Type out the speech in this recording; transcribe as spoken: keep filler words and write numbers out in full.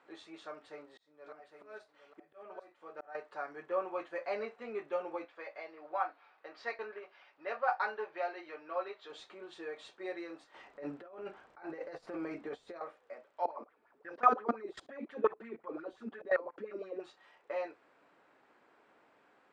to see some changes in your life. First, you don't wait for the right time. You don't wait for anything. You don't wait for anyone. And secondly, never undervalue your knowledge, your skills, your experience, and don't underestimate yourself at all. The third one is speak to the people, listen to their opinions, and